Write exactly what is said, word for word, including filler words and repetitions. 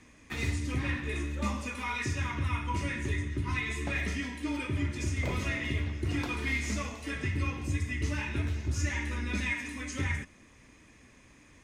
It's tremendous. Ultraviolet shine line forensics. I expect you through the future, see millennium. Killer beat so fifty gold, sixty platinum. Shackling the maxes with tracks.